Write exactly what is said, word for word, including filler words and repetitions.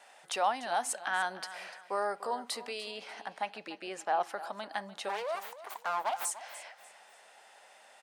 joining us, and we're going to be, and thank you B B as well for coming and joining us.